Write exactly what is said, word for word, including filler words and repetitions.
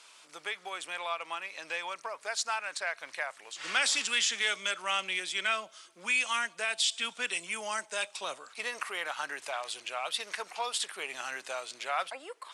The big boys made a lot of money, and they went broke. That's not an attack on capitalism. The message we should give Mitt Romney is, you know, we aren't that stupid, and you aren't that clever. He didn't create one hundred thousand jobs. He didn't come close to creating one hundred thousand jobs. Are you